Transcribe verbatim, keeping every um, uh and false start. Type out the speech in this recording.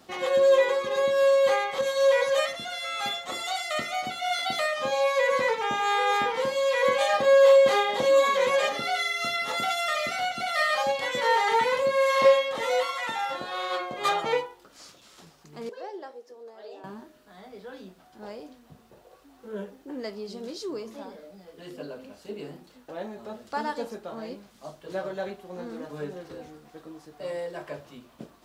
Elle est belle la ritournelle. Hein, elle est jolie. Oui. Ouais. Vous ne l'aviez jamais jouée, ça. Celle-là, c'est bien. Ouais, mais pas, pas, pas la tout à fait pareil. Oui. La, la ritournelle de la fin, ouais. je ne la connaissais pas. Euh, la Cathy.